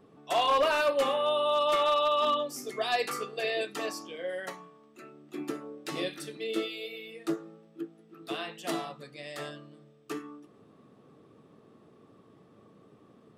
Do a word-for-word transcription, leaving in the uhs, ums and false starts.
All I want's the right to live, mister. Give to me my job again.